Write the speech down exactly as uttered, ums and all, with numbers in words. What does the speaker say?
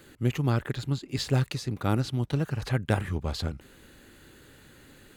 مےٚ چھ مارکیٹس منٛز اصلاح کس امکانس متعلق رژھاہ ڈر ہیُو باسان۔